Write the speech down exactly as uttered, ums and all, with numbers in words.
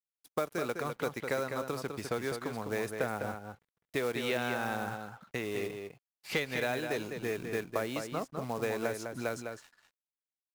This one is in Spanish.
parte de lo que hemos platicado en otros episodios, como de esta teoría eh, general del, del, del país, ¿no? Como de las... las